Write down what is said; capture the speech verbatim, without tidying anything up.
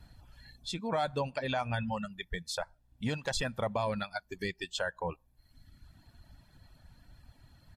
siguradong kailangan mo ng depensa. Yun kasi ang trabaho ng activated charcoal.